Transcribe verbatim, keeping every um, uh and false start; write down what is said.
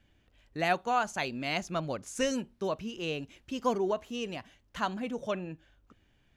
แล้วก็ใส่แมสมาหมดซึ่งตัวพี่เองพี่ก็รู้ว่าพี่เนี่ยทำให้ทุกคน